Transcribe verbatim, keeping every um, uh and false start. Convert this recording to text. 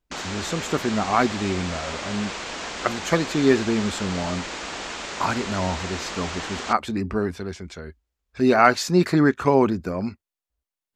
And there's some stuff in that I didn't even know. And after twenty-two years of being with someone, I didn't know half of this stuff, which was absolutely brilliant to listen to. So yeah, I sneakily recorded them